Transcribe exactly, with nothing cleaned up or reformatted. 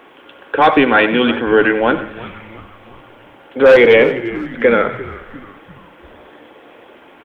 Copy my newly converted one. Drag it in. It's gonna